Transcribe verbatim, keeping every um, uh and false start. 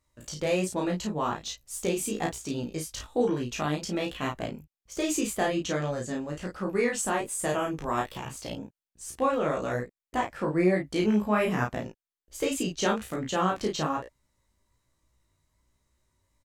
Today's Woman to Watch, Stacey Epstein, is totally trying to make happen. Stacey studied journalism with her career sights set on broadcasting. Spoiler alert, that career didn't quite happen. Stacey jumped from job to job